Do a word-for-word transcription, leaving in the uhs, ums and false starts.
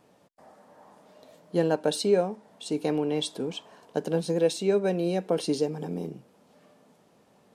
I en la passió, siguem honestos, la transgressió venia pel sisè manament.